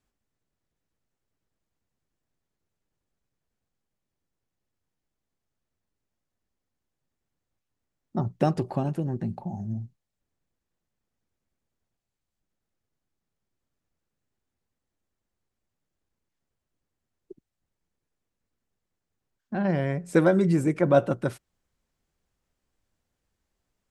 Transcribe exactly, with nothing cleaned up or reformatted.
Não, tanto quanto não tem como. Ah, é. Você vai me dizer que a batata